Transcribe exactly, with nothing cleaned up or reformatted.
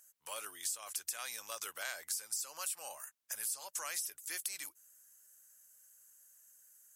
buttery soft Italian leather bags, and so much more. And it's all priced at fifty to